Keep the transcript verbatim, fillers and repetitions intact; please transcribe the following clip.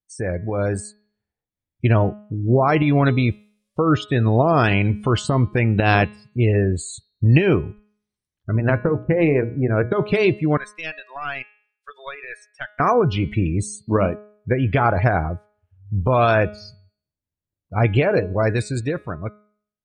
said was, you know, why do you want to be first in line for something that is new? I mean, that's okay. If, you know, it's okay if you want to stand in line for the latest technology piece, right? That you got to have. But I get it, why this is different. Let's